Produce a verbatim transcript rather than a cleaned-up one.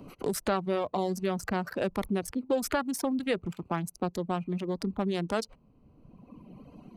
ustawy o związkach partnerskich, bo ustawy są dwie, proszę Państwa, to ważne, żeby o tym pamiętać.